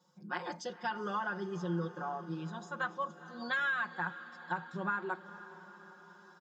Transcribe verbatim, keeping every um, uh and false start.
Vai a cercarlo ora, vedi se lo trovi. Sono stata fortunata a trovarla.